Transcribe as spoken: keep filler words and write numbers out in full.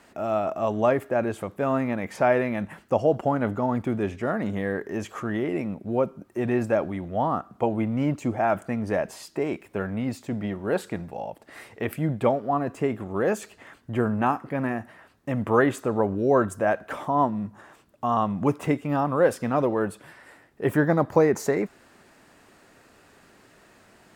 uh, a life that is fulfilling and exciting. And the whole point of going through this journey here is creating what it is that we want. But we need to have things at stake. There needs to be risk involved. If you don't want to take risk, you're not going to embrace the rewards that come um, with taking on risk. In other words, if you're going to play it safe,